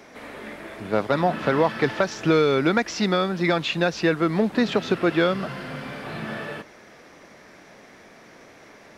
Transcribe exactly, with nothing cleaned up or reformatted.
Il va vraiment falloir qu'elle fasse le, le maximum, Ziganchina, si elle veut monter sur ce podium.